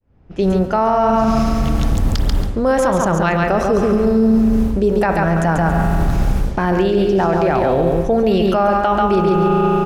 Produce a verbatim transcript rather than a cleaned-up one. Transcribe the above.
จริงๆก็เมื่อสองสามวันก็คือบินกลับมาจากปารีสแล้วเดี๋ยวพรุ่งนี้ก็ต้องบิน